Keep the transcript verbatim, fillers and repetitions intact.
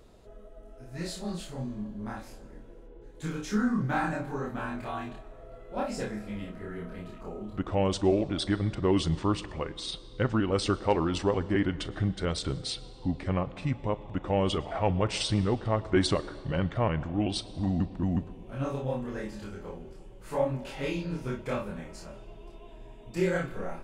This one's from Matthew. To the true man emperor of mankind, why is everything in the Imperium painted gold? Because gold is given to those in first place. Every lesser color is relegated to contestants, who cannot keep up because of how much Sinokak they suck. Mankind rules. Whoop, whoop. Another one related to the gold. From Kane the Governator. Dear Emperor,